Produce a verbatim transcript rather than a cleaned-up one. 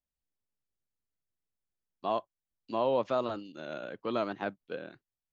ما هو ما هو فعلا، آه، كل ما بنحب